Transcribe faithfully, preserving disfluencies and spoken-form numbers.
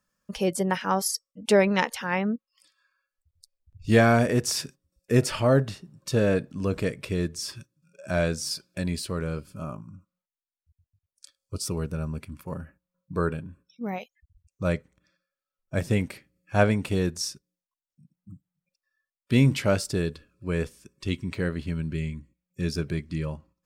kids in the house during that time? Yeah, it's it's hard to look at kids as any sort of um, what's the word that I'm looking for? Burden. Right. Like, I think having kids, being trusted with taking care of a human being is a big deal.